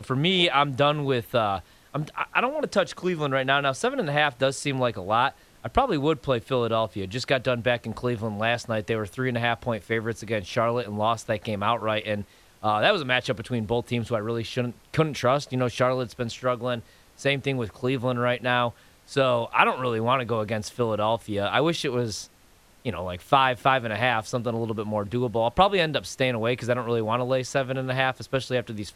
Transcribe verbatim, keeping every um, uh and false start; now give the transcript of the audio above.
For me, I'm done with uh, – I'm, I don't want to touch Cleveland right now. Now, seven and a half does seem like a lot. I probably would play Philadelphia. Just got done back in Cleveland last night. They were three and a half point favorites against Charlotte and lost that game outright. And uh, that was a matchup between both teams who I really shouldn't couldn't trust. You know, Charlotte's been struggling. Same thing with Cleveland right now. So I don't really want to go against Philadelphia. I wish it was, you know, like five, five and a half, something a little bit more doable. I'll probably end up staying away because I don't really want to lay seven and a half, especially after these